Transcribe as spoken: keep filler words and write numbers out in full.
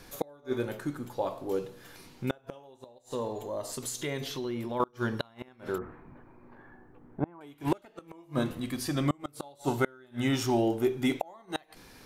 farther than a cuckoo clock would. And that bellows also uh, substantially larger in diameter. Anyway, you can look at the movement. You can see the movement's also very unusual. The, the arm neck